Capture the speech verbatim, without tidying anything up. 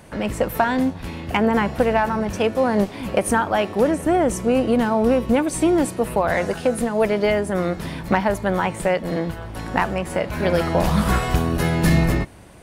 It makes it fun, and then I put it out on the table, and it's not like, what is this? We, you know, we've never seen this before. The kids know what it is, and my husband likes it, and that makes it really cool.